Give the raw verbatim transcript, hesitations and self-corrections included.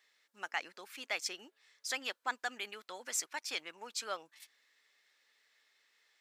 mà cả yếu tố phi tài chính. Doanh nghiệp quan tâm đến yếu tố về sự phát triển về môi trường,